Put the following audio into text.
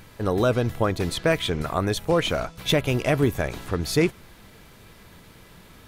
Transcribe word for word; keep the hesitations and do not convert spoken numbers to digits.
An eleven point inspection on this Porsche, checking everything from safety